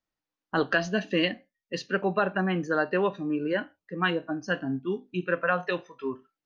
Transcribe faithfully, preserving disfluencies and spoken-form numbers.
El que has de fer és preocupar-te menys de la teua família, que mai ha pensat en tu, i preparar el teu futur.